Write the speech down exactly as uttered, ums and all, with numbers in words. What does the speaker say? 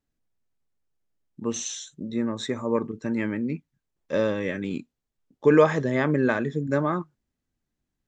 بص، دي نصيحة برضو تانية مني. آه يعني كل واحد هيعمل اللي عليه في الجامعة